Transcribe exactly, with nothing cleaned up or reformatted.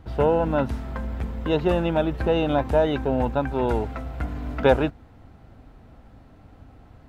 personas y así animalitos que hay en la calle, como tanto perritos.